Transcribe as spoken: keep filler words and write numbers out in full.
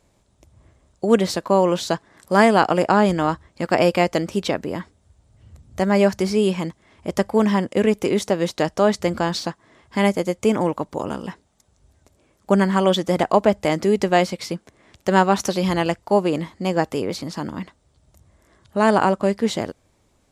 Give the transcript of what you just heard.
Uudessa koulussa Laila oli ainoa, joka ei käyttänyt hijabia. Tämä johti siihen, että kun hän yritti ystävystyä toisten kanssa, hänet jätettiin ulkopuolelle. Kun hän halusi tehdä opettajan tyytyväiseksi, tämä vastasi hänelle kovin negatiivisin sanoin. Laila alkoi kysellä,